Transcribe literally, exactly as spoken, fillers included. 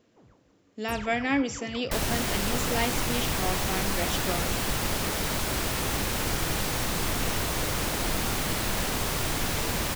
Laverna recently opened a new Sliced Fish Hor Fun restaurant.